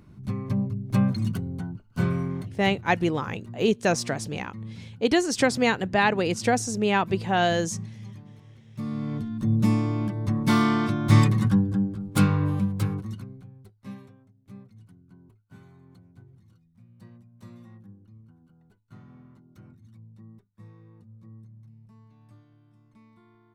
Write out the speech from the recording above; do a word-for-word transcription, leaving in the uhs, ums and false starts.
Thing, I'd be lying. It does stress me out. It doesn't stress me out in a bad way. It stresses me out because